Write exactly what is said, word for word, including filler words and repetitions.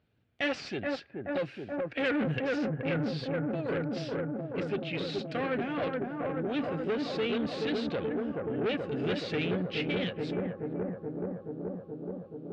essence of fairness in sports is that you start out with the same system, with the same chance.